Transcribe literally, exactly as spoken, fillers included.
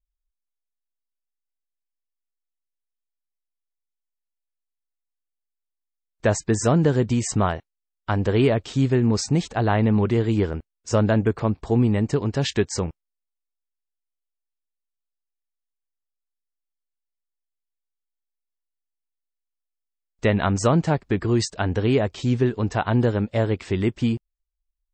Das Besondere diesmal: Andrea Kiewel muss nicht alleine moderieren, sondern bekommt prominente Unterstützung. Denn am Sonntag begrüßt Andrea Kiewel unter anderem Eric Philippi,